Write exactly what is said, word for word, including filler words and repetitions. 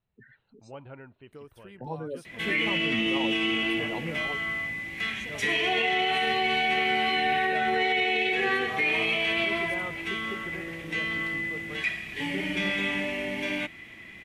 one hundred fifty Go three blocks.